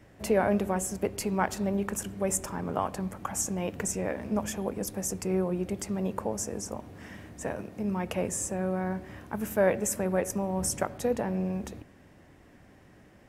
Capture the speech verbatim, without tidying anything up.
to your own devices a bit too much, and then you could sort of waste time a lot and procrastinate because you're not sure what you're supposed to do, or you do too many courses, or so in my case. So uh, I prefer it this way, where it's more structured and